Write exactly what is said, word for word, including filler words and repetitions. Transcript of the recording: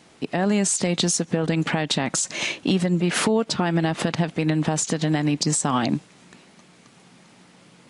the earliest stages of building projects, even before time and effort have been invested in any design.